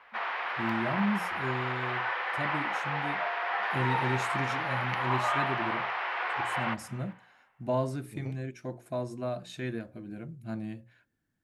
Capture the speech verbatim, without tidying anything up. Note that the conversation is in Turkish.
Yalnız, eee, tabii şimdi ele eleştirici yani eleştirebilirim Türk sinemasını. Bazı Hı hı. filmleri çok fazla şey de yapabilirim, hani